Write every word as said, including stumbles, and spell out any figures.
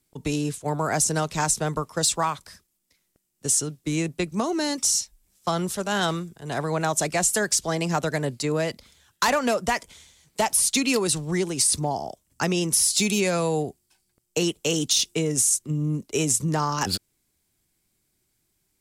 will be former S N L cast member Chris Rock. This will be a big moment. Fun for them and everyone else. I guess they're explaining how they're going to do it. I don't know. That that studio is really small. I mean, Studio eight H is is not